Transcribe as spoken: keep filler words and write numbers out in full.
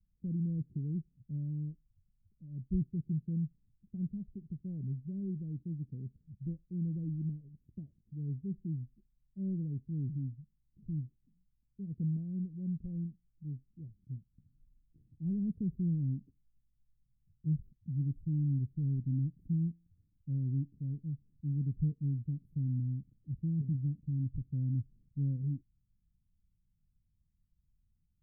Freddie Mercury, uh, uh, Bruce Dickinson, fantastic performers, very, very physical, but in a way you might expect, whereas this is all the way through, he's, he's like a mime at one point. There's, yeah, yeah. I also feel like if you were seeing the show the next night, or a week later, he would have hit the exact same mark. I feel like yeah. he's that kind of performer, where he